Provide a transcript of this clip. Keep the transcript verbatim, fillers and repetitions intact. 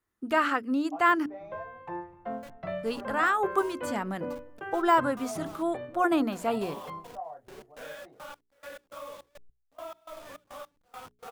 गाहागनि दान होनायनि बागै रावबो मिथियामोन, अब्लाबो बिसोरखौ बरनायनाय जायो।